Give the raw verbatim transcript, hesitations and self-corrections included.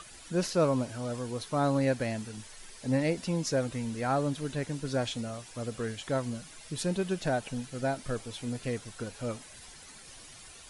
This settlement, however, was finally abandoned, and in eighteen seventeen the islands were taken possession of by the British government, who sent a detachment for that purpose from the Cape of Good Hope.